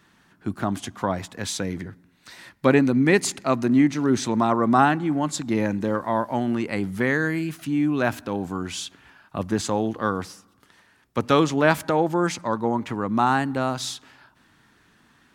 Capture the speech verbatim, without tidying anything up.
who comes to Christ as Savior. But in the midst of the New Jerusalem, I remind you once again, there are only a very few leftovers of this old earth. But those leftovers are going to remind us